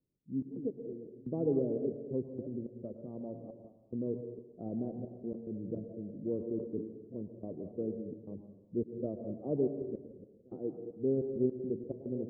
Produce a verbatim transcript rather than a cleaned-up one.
You look at, by the way, it's post seventy dot com. I'll promote uh, Matt Maxwell and Justin's work with points out with breaking down this stuff and others. Uh, there is reason to supplement